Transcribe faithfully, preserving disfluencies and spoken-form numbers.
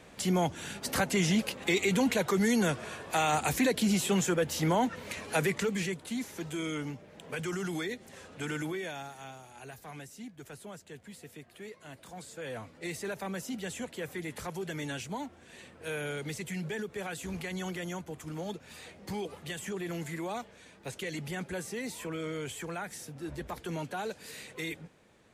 Bâtiment stratégique et, et donc la commune a, a fait l'acquisition de ce bâtiment avec l'objectif de, bah de le louer, de le louer à, à, à la pharmacie de façon à ce qu'elle puisse effectuer un transfert. Et c'est la pharmacie bien sûr qui a fait les travaux d'aménagement, euh, mais c'est une belle opération gagnant-gagnant pour tout le monde, pour bien sûr les Longvillois parce qu'elle est bien placée sur le sur l'axe départemental et